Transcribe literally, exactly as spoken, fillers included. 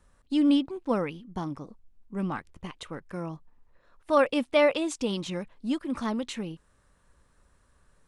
"You needn't worry, Bungle," remarked the Patchwork Girl, "for if there is danger, you can climb a tree."